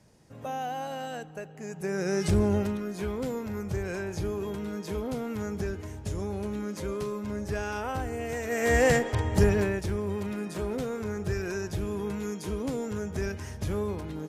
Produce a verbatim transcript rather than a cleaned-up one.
तक दिल झूम झूम दिल झूम झूम दिल झूम झूम जाए, दिल झूम झूम दिल झूम झूम दिल झूम